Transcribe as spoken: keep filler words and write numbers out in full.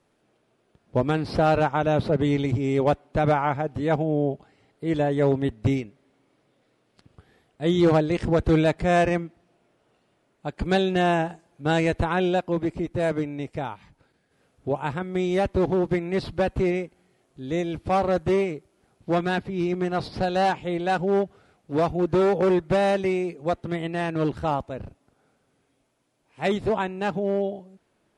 ومن سار على سبيله واتبع هديه إلى يوم الدين. أيها الإخوة الأكارم، أكملنا ما يتعلق بكتاب النكاح وأهميته بالنسبة للفرد وما فيه من الصلاح له وهدوء البال واطمئنان الخاطر، حيث أنه